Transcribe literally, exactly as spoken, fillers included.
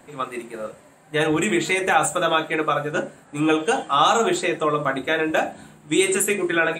വന്നിരിക്കുന്നത്. ഞാൻ ഒരു വിഷയത്തെ ആസ്പദമാക്കിയാണ് പറഞ്ഞത്. നിങ്ങൾക്ക് ആറ് വിഷയത്തോളം പഠിക്കാനുണ്ട്. വി എച്ച് എസ് സി കുട്ടികളാണെങ്കിൽ